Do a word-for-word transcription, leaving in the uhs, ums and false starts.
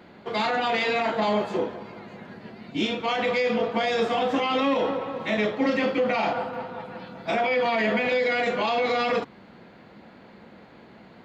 కారణాలు ఏదైనా కావచ్చు. ఈ పాటికి ముప్పై ఐదు సంవత్సరాలు నేను ఎప్పుడు చెప్తుంటా, అరవై మా ఎమ్మెల్యే గారి బావ గారు